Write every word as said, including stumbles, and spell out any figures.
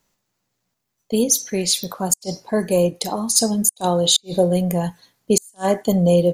These priests requested Purgade to also install a Shiva Linga beside the native